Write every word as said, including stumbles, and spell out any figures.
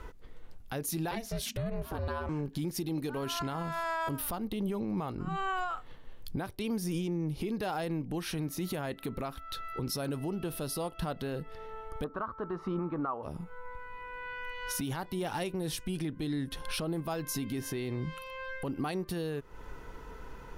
Als sie leises Stöhnen vernahm, ging sie dem Geräusch nach und fand den jungen Mann. Nachdem sie ihn hinter einen Busch in Sicherheit gebracht und seine Wunde versorgt hatte, betrachtete sie ihn genauer. Sie hatte ihr eigenes Spiegelbild schon im Waldsee gesehen und meinte,